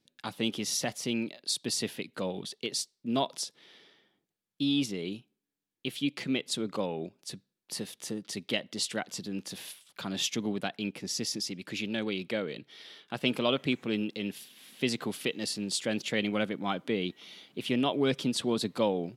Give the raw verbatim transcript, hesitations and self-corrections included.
I think, is setting specific goals. It's not easy if you commit to a goal to to to, to get distracted and to f- kind of struggle with that inconsistency because you know where you're going. I think a lot of people in, in physical fitness and strength training, whatever it might be, if you're not working towards a goal